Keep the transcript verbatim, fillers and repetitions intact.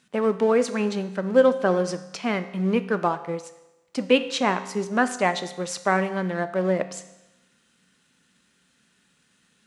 There were boys ranging from little fellows of ten in knickerbockers to big chaps whose mustaches were sprouting on their upper lips.